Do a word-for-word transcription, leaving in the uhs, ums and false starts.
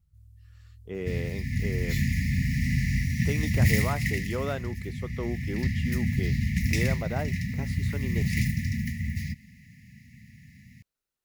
Eh, eh, técnicas de base, Yodan uke, Soto uke, Uchi uke, Gedan Barai, casi son inexistentes.